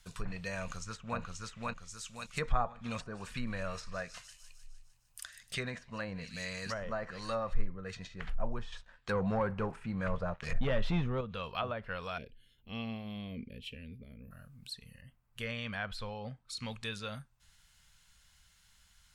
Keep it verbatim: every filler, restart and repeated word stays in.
and putting it down, because this one, because this one, because this one, hip hop, you know, said with females, like, can't explain it, man. It's right. like a love-hate relationship. I wish there were more dope females out there. Yeah, she's real dope. I like her a lot. Um, Ed Sheeran's not around. Let me see here. Game, Absol, Smoke D Z A.